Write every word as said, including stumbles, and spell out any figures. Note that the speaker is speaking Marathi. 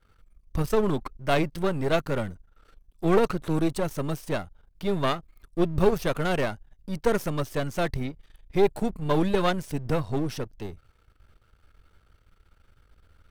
फसवणूक दायित्व निराकरण, ओळख चोरीच्या समस्या किंवा उद्भवू शकणाऱ्या इतर समस्यांसाठी हे खूप मौल्यवान सिद्ध होऊ शकते.